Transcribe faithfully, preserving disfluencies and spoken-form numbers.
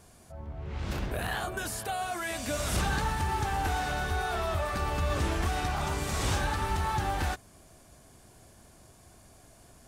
And the story goes